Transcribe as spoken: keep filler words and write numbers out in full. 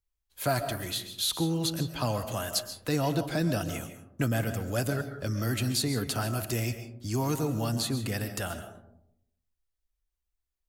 Factories, schools, and power plants, they all depend on you. No matter the weather, emergency, or time of day, you're the ones who get it done.